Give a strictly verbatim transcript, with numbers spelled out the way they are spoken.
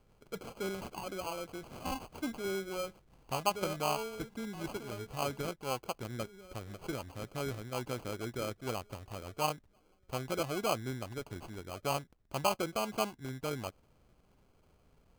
External audiologist to do with 坦白性㗎，直接意識嚟帶咗一個吸引力，同私人社區喺歐洲社會嘅孤立狀態有關，同佢哋好多人面臨嘅歧視力有關。坦白性擔心面對物